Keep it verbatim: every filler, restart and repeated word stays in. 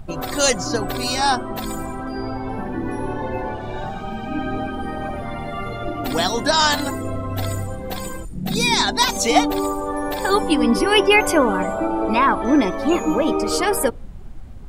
Be good, Sophia. Well done. Yeah, that's it. Hope you enjoyed your tour. Now Una can't wait to show Sophia.